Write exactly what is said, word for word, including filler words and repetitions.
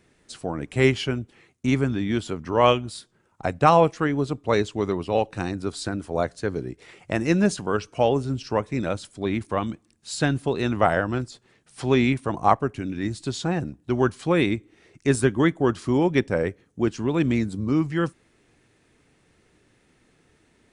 fornication, even the use of drugs. Idolatry was a place where there was all kinds of sinful activity. And in this verse, Paul is instructing us flee from sinful environments, flee from opportunities to sin. The word flee is the Greek word pheuogete, which really means move your